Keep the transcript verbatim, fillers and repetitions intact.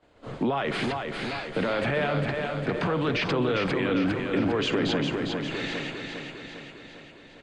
life, life that I've had the privilege to live in, in horse racing.